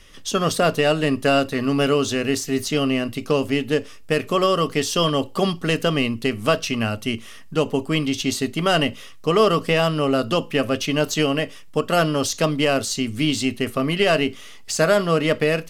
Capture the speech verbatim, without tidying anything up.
Sono state allentate numerose restrizioni anti-Covid per coloro che sono completamente vaccinati. Dopo quindici settimane, coloro che hanno la doppia vaccinazione potranno scambiarsi visite familiari, saranno riaperti